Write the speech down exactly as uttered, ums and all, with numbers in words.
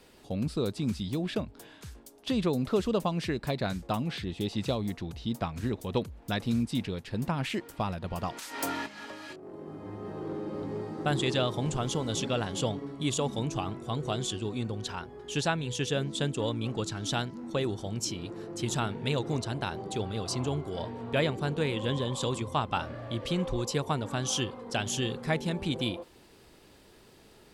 红色竞技优胜。这种特殊的方式开展党史学习教育主题党日活动。来听记者陈大士发来的报道。伴随着红传颂的诗歌朗诵，一艘红船缓缓驶入运动场。十三名师生身着民国长衫，挥舞红旗，齐唱“没有共产党就没有新中国”。表演方队人人手举画板，以拼图切换的方式展示开天辟地。